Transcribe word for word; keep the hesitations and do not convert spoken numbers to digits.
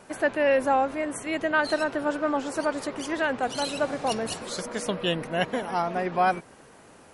Niestety zooo, więc jedyna alternatywa, żeby może zobaczyć jakieś zwierzęta. Bardzo dobry pomysł. Wszystkie są piękne, a najbardziej